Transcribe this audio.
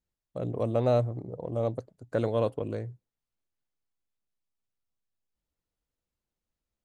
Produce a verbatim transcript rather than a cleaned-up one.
ولا ولا انا ولا انا بتكلم غلط ولا ايه؟